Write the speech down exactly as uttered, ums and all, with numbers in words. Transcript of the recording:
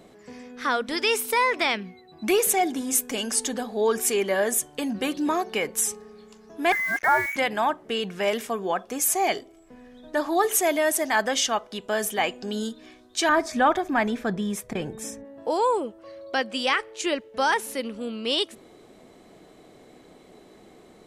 How do they sell them? They sell these things to the wholesalers in big markets. Many are not paid well for what they sell. The wholesalers and other shopkeepers like me charge lot of money for these things. Oh, but the actual person who makes